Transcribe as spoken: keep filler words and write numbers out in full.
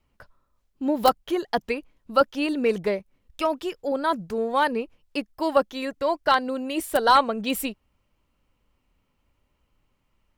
ਮੁਵੱਕਿਲ ਅਤੇ ਵਕੀਲ ਮਿਲ ਗਏ ਕਿਉਂਕਿ ਉਨ੍ਹਾਂ ਦੋਵਾਂ ਨੇ ਇੱਕੋ ਵਕੀਲ ਤੋਂ ਕਾਨੂੰਨੀ ਸਲਾਹ ਮੰਗੀ ਸੀ।